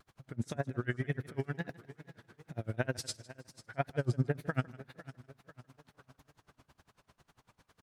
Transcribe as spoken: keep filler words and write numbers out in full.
up inside the radiator cooler net. Uh, it has, has half a dozen different